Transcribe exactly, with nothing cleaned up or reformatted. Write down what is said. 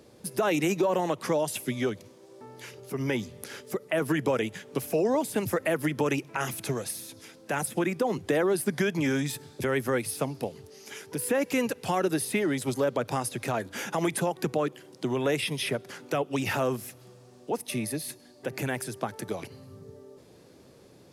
died, he got on a cross for you, for me, for everybody before us and for everybody after us. That's what he done. There is the good news. Very, very simple. The second part of the series was led by Pastor Kyle, and we talked about the relationship that we have with Jesus that connects us back to God.